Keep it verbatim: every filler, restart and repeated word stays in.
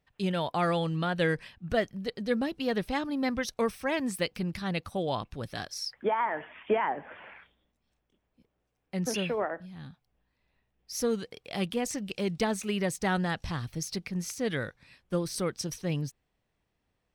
you know, our own mother, but th- there might be other family members or friends that can kind of co-op with us. Yes, yes. And For so, sure. Yeah. So th- I guess it, it does lead us down that path, is to consider those sorts of things.